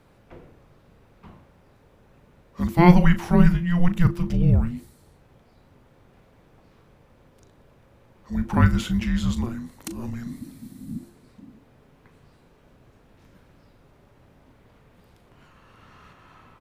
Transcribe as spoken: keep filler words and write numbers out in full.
And Father, we pray that you would get the glory. And we pray this in Jesus' name. Amen.